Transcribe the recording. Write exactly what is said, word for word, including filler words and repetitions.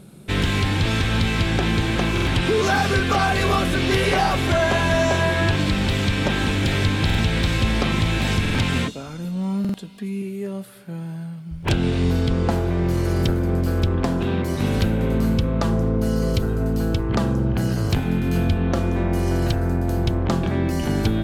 Everybody wants to be your friend. Everybody wants to be your friend.